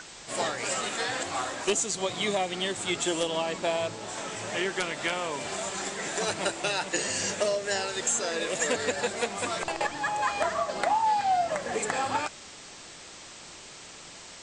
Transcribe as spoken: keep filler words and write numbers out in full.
Sorry. This is what you have in your future, little iPad. Hey, you're gonna go. Oh man, I'm excited for you.